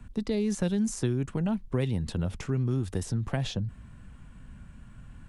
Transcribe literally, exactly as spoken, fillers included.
The days that ensued were not brilliant enough to remove this impression.